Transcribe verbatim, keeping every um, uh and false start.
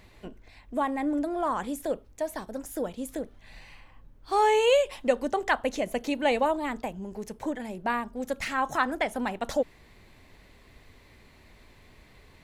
วันนั้นมึงต้องหล่อที่สุดเจ้าสาวก็ต้องสวยที่สุดเฮ้ยเดี๋ยวกูต้องกลับไปเขียนสคริปต์เลยว่างานแต่งมึงกูจะพูดอะไรบ้างกูจะท้าวความตั้งแต่สมัยประถม